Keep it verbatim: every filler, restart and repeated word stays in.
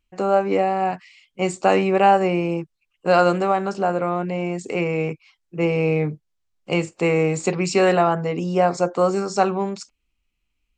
todavía esta vibra de, de a dónde van los ladrones, eh, de este servicio de lavandería, o sea, todos esos álbums